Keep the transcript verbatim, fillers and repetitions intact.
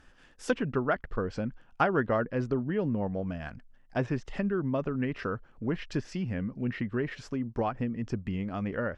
Such a direct person I regard as the real normal man, as his tender mother nature wished to see him when she graciously brought him into being on the earth.